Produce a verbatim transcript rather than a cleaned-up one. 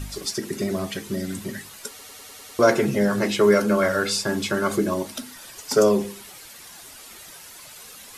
So we'll stick the game object name in here. Go back in here, make sure we have no errors, and sure enough we don't. So